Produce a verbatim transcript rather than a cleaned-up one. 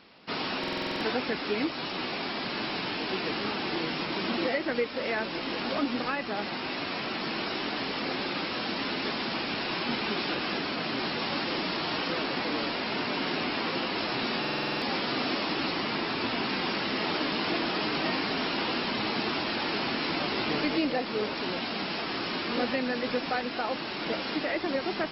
Soll das jetzt gehen? Der L K W zuerst. Unten breiter. Wir gehen gleich los. Mal sehen, wenn wir das beides da auf... Der L K W rückwärts